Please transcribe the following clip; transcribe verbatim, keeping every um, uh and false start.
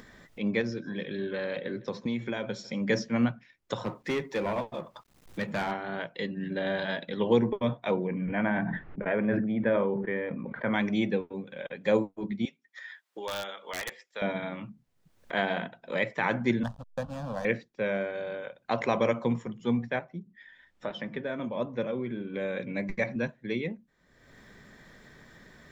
انجاز ال- ال- التصنيف، لا بس انجاز ان انا تخطيت العائق بتاع ال- الغربة، او ان انا بقابل ناس جديدة وفي مجتمع جديد وجو جديد، و- وعرفت آه، وعرفت أعدي الناحية التانية، وعرفت آه، أطلع برا الكومفورت زون بتاعتي. فعشان كده أنا بقدر أوي ال- النجاح ده ليا.